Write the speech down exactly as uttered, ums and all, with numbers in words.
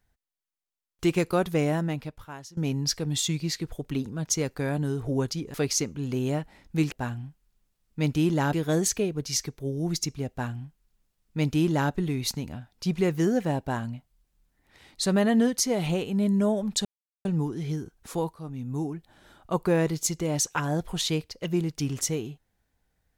Det kan godt være, at man kan presse mennesker med psykiske problemer til at gøre noget hurtigere, for eksempel lære, hvilket bange. Men det er lappe-redskaber, de skal bruge, hvis de bliver bange. Men det er lappeløsninger. De bliver ved at være bange. Så man er nødt til at have en enorm tålmodighed for at komme i mål og gøre det til deres eget projekt at ville deltage.